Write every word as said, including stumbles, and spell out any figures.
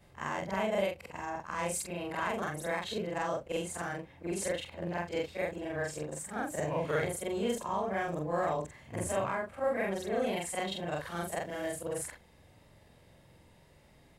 Uh, diabetic uh, eye screening guidelines are actually developed based on research conducted here at the University of Wisconsin. Oh, great. And it's been used all around the world. And so our program is really an extension of a concept known as the Wisconsin